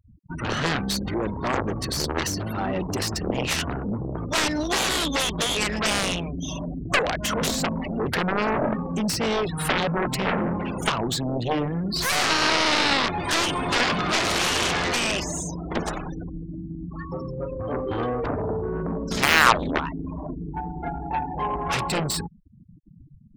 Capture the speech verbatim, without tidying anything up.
Perhaps you had bothered to specify a destination. When will we be in range? Oh, I trust something will come along in, say, five or ten thousand years. Ah! I don't believe this! Now what? Attention.